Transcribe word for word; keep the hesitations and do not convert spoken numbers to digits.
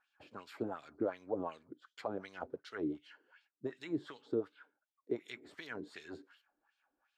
professional flower growing wild, climbing up a tree. Th these sorts of experiences